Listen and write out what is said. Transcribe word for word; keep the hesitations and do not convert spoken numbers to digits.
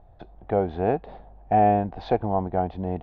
goes it, and the second one we're going to need